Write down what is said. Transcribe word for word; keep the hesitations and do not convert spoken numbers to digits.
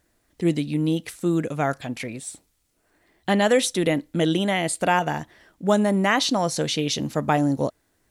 through the unique food of our countries. Another student, Melina Estrada, won the National Association for Bilingual